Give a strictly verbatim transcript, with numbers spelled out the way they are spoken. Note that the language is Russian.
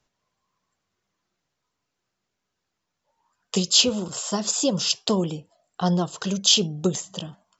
ты чего совсем что ли она включи быстро